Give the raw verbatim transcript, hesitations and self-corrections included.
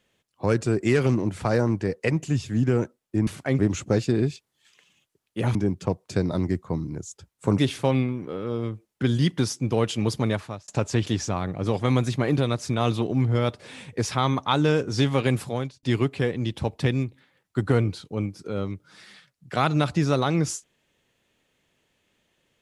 heute ehren und feiern, der endlich wieder in, Ein wem spreche ich? Ja. In den Top Ten angekommen ist. Von Wirklich vom äh, beliebtesten Deutschen, muss man ja fast tatsächlich sagen. Also auch wenn man sich mal international so umhört, es haben alle Severin Freund die Rückkehr in die Top Ten gegönnt. Und ähm, gerade nach dieser langen